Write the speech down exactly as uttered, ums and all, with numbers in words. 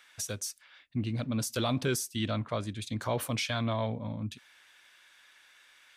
Assets. Hingegen hat man eine Stellantis, die dann quasi durch den Kauf von Schernau und